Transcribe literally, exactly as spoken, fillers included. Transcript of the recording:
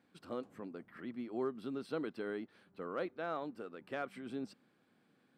hunt from the creepy orbs in the cemetery to right down to the captures in